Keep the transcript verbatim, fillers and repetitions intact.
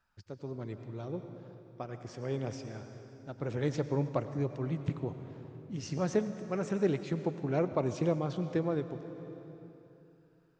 Está todo manipulado para que se vayan hacia la preferencia por un partido político. Y si va a ser, van a ser de elección popular, pareciera más un tema de